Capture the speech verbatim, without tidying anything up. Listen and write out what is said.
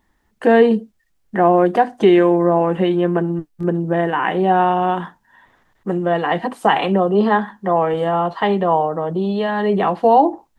Ok, rồi chắc chiều rồi thì mình mình về lại ờ, mình về lại khách sạn rồi đi ha, rồi ờ, thay đồ rồi đi ờ, đi dạo phố.